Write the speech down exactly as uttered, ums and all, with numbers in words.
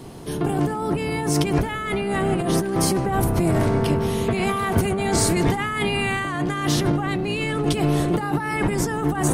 Про долгие скитания я жду тебя в пенке, и это не свидание, а наши поминки. Давай без опасности.